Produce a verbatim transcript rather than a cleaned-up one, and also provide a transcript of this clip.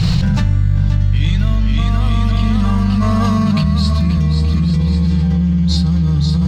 İnanmak, inanmak istiyorum sana.